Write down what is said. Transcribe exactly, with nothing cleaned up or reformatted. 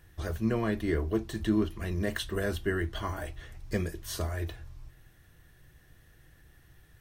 I have no idea what to do with my next Raspberry Pi, Emmett sighed.